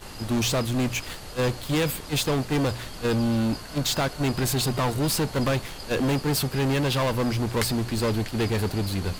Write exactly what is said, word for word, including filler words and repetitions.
dos Estados Unidos a Kiev. Este é um tema um, em destaque na imprensa estatal russa, também uh, na imprensa ucraniana. Já lá vamos no próximo episódio aqui da Guerra Traduzida.